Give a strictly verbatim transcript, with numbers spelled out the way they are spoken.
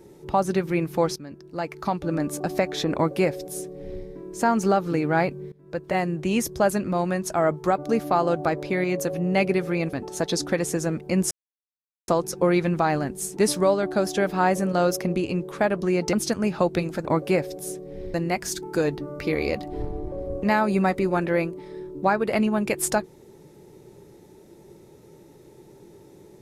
Positive reinforcement, like compliments, affection, or gifts. Sounds lovely, right? But then these pleasant moments are abruptly followed by periods of negative reinforcement, such as criticism, insults, or even violence. This roller coaster of highs and lows can be incredibly addictive, constantly hoping for or gifts. The next good period. Now you might be wondering, why would anyone get stuck